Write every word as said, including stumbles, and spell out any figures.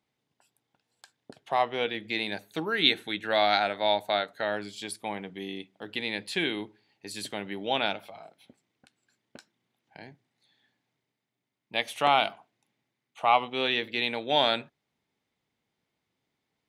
the probability of getting a three if we draw out of all five cards is just going to be, or getting a two is just going to be one out of five. Okay. Next trial. Probability of getting a one